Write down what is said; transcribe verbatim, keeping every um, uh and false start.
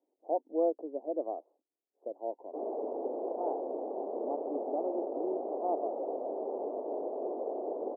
Hot work is ahead of us, said Harkon. Besides, we must use none of this news to harm us.